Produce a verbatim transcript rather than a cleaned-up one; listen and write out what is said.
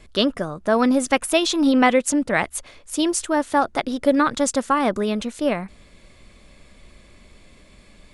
Ginkle, though in his vexation he muttered some threats, seems to have felt that he could not justifiably interfere.